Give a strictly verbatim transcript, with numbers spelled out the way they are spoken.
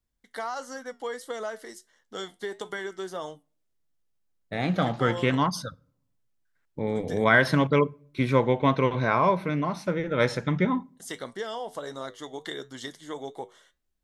de casa e depois foi lá e fez. Tô perdendo dois a um. É, então, porque, Ficou nossa, muito. o, o Arsenal, pelo que jogou contra o Real, eu falei, nossa vida, vai ser campeão. Ser campeão. Eu falei, não é que jogou que- do jeito que jogou